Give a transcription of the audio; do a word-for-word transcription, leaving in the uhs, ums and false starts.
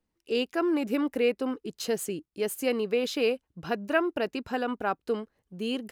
एकं निधिं क्रेतुम् इच्छसि, यस्य निवेशे भद्रं प्रतिफलं प्राप्तुं दीर्घ